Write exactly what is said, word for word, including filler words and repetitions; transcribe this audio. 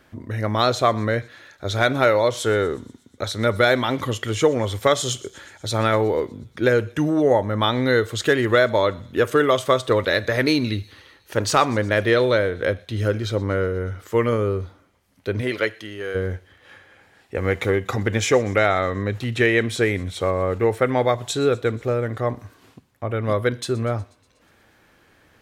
hænger meget sammen med. Altså han har jo også øh, altså han har været i mange konstellationer. Så først, altså han har jo lavet duoer med mange øh, forskellige rapper, og jeg følte også først, det var, da, da han egentlig fandt sammen med Nadel, at, at de havde ligesom øh, fundet den helt rigtige øh, jamen, kombination der med D J M C'en. Så det var fandme bare på tide, at den plade den kom, og den var venttiden værd.